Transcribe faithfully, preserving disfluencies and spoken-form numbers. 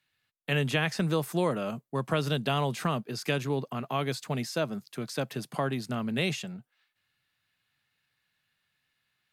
and in Jacksonville, Florida, where President Donald Trump is scheduled on August twenty-seventh to accept his party's nomination,